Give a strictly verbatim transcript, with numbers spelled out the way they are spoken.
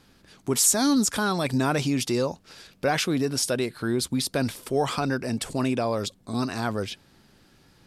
which sounds kind of like not a huge deal, but actually we did the study at Cruise. We spend four hundred twenty dollars on average